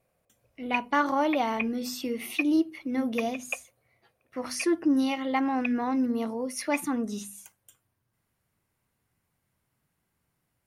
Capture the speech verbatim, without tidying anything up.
La parole est à Monsieur Philippe Noguès, pour soutenir l'amendement numéro soixante-dix.